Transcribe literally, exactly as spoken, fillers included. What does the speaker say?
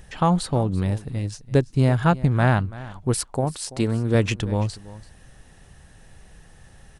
household myth is that the happy man was caught stealing vegetables.